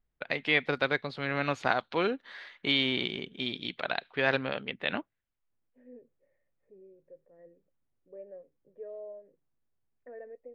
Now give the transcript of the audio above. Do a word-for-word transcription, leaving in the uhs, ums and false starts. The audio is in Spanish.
Hay que tratar de consumir menos Apple y, y, y para cuidar el medio ambiente, ¿no? Sí, total. Bueno, yo ahora me tengo